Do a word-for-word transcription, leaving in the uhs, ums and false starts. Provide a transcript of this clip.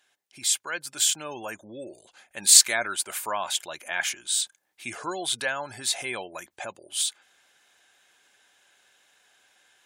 He spreads the snow like wool and scatters the frost like ashes. He hurls down his hail like pebbles.